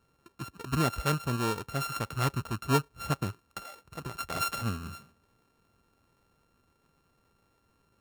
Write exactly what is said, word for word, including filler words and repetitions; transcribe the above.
Ich bin ja Fan von so klassischer Kneipenkultur. Schocken.